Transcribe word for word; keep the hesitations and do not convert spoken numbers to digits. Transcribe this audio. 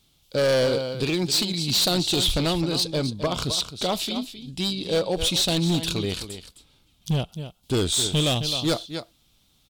Uh, Drincili, Sanchez, Fernandes en Baggers, Caffi, die uh, opties zijn niet gelicht. Ja, ja. Dus helaas. Ja, ja.